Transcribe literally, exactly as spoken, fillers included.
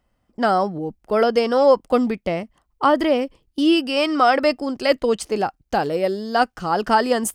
ನಾ ಒಪ್ಕೊಳೋದೇನೋ ಒಪ್ಕೊಂಡ್ಬಿಟ್ಟೆ, ಆದ್ರೆ ಈಗೇನ್ ಮಾಡ್ಬೇಕೂಂತ್ಲೇ ತೋಚ್ತಿಲ್ಲ, ತಲೆಯೆಲ್ಲ ಖಾಲ್ ಖಾಲಿ ಅನ್ಸ್ತಿದೆ.